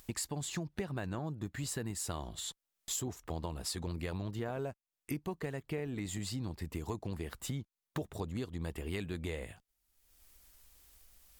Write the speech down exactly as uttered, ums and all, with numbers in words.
expansion permanente depuis sa naissance, sauf pendant la Seconde Guerre mondiale, époque à laquelle les usines ont été reconverties pour produire du matériel de guerre.